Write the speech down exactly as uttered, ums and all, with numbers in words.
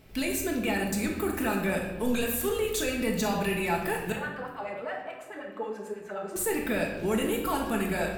Placement கேரண்டியும் கொடுக்கறாங்க. உங்களை fully trained job ready ஆக்க excellent courses and services இருக்கு. உடனே கால் பண்ணுங்க.